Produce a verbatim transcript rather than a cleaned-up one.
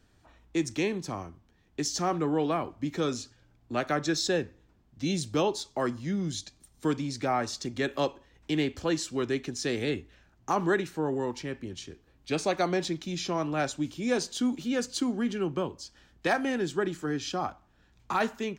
It's game time. It's time to roll out because, like I just said, these belts are used for these guys to get up in a place where they can say, hey, I'm ready for a world championship. Just like I mentioned Keyshawn last week, he has two he has two regional belts. That man is ready for his shot. I think